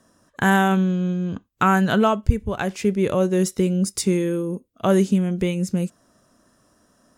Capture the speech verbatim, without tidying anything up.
Um, and a lot of people attribute all those things to other human beings making